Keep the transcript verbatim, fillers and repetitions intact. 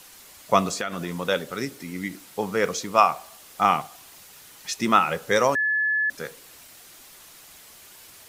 quando si hanno dei modelli predittivi, ovvero si va a stimare per ogni